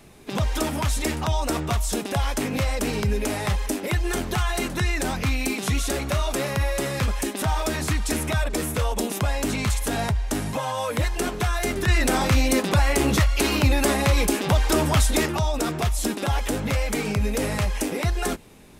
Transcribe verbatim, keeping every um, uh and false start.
Bo to właśnie ona patrzy tak niewinnie. Jednak ta jedyna i dzisiaj to wiem. Całe życie skarbie z tobą spędzić chcę. Bo jedna ta jedyna i nie będzie innej. Bo to właśnie ona patrzy tak niewinnie. Jedna...